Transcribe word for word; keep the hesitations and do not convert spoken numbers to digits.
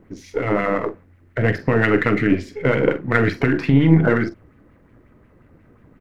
was uh, and exploring other countries. Uh, when I was thirteen, I was